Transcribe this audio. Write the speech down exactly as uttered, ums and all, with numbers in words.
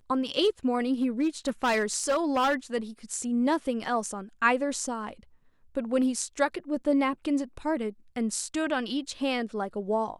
On the eighth morning he reached a fire so large that he could see nothing else on either side. But when he struck it with the napkins it parted, and stood on each hand like a wall.